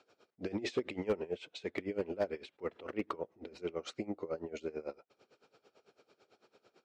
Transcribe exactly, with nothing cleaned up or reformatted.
Denise Quiñones se crió en Lares, Puerto Rico desde los cinco años de edad.